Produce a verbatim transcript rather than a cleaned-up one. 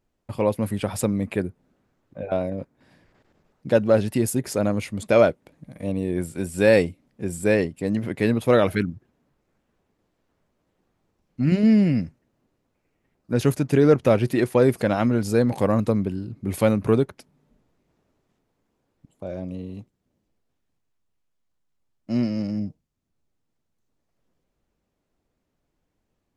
خلاص ما فيش احسن من كده. يعني جت بقى جي تي اس ستة، انا مش مستوعب. يعني إز- ازاي ازاي كاني كاني بتفرج على فيلم. امم انا شفت التريلر بتاع جي تي اف خمسة كان عامل ازاي مقارنة بال... بالفاينل برودكت. فيعني امم